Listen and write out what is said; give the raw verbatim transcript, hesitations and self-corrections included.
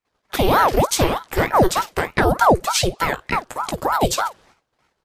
Che ha ricerca oggetto autenticità. Punto quindici.